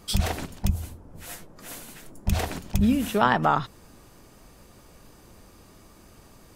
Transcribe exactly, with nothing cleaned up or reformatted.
You driver.